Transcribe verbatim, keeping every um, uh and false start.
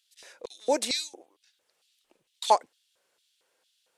Would you...